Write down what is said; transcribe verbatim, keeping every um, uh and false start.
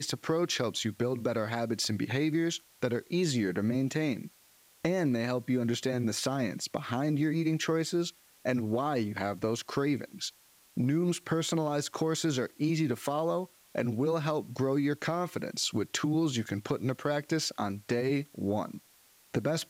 This approach helps you build better habits and behaviors that are easier to maintain. And they help you understand the science behind your eating choices and why you have those cravings. Noom's personalized courses are easy to follow and will help grow your confidence with tools you can put into practice on day one. The best